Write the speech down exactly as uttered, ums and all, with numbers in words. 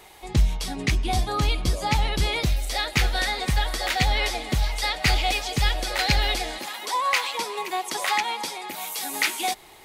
Come together, we deserve it. Stop the violence, stop the burden. Stop the hatred, stop the murder. We're all human, that's for certain. Come together.